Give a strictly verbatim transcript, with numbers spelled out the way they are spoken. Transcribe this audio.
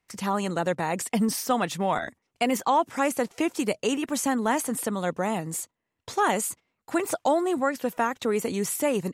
Italian leather bags, and so much more. And is all priced at fifty to eighty percent less than similar brands. Plus, Quince only works with factories that use safe and